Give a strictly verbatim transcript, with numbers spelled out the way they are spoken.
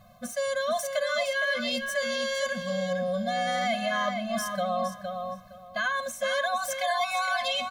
rozkrajají červené jablůzko. Tam se rozkrajají